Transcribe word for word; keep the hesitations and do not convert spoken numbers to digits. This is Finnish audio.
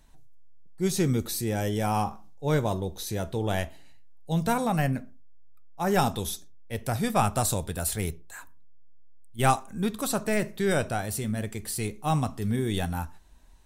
kysymyksiä ja oivalluksia tulee. On tällainen ajatus, että hyvää tasoa pitäisi riittää. Ja nyt kun sä teet työtä esimerkiksi ammattimyyjänä,